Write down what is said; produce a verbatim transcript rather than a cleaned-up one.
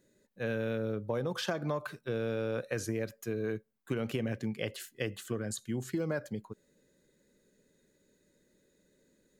bajnokságnak, ezért külön kiemeltünk egy, egy Florence Pugh filmet, mikor